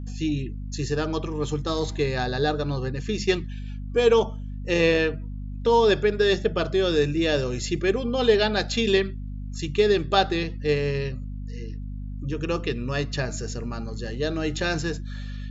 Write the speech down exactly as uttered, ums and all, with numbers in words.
si, si se dan otros resultados que a la larga nos beneficien, pero eh, todo depende de este partido del día de hoy. Si Perú no le gana a Chile, si queda empate, eh, eh, yo creo que no hay chances, hermanos, ya, ya no hay chances.